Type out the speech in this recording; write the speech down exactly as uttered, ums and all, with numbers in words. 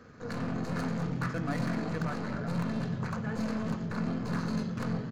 sir mic के पास